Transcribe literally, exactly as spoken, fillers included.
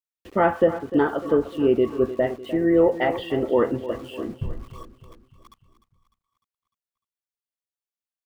This process is not associated with bacterial action or infection.